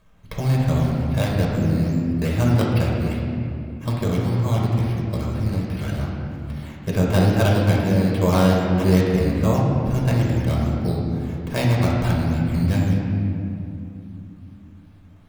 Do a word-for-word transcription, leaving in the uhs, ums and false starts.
통해서 사용자분은 내향적인 성격을 형성하게 될 수 있을 거라고 생각이 들어요. 그래서 다른 사람이 발견을 좋아하는 물에 대해서 상당히 부정하고 타인과 반응이 굉장히